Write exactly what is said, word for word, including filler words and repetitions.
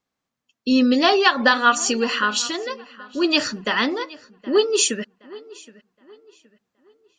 Yemla-aɣ-d aɣersiw iḥercen, win ixeddɛen, win icebḥen.